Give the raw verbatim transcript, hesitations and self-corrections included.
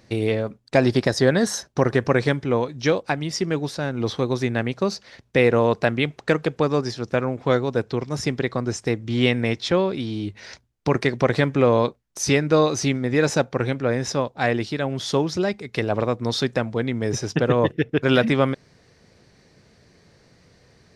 Eh, calificaciones, porque por ejemplo, yo a mí sí me gustan los juegos dinámicos, pero también creo que puedo disfrutar un juego de turnos siempre y cuando esté bien hecho y porque, por ejemplo, siendo, si me dieras a, por ejemplo, a eso, a elegir a un Souls-like, que la verdad no soy tan bueno y me desespero relativamente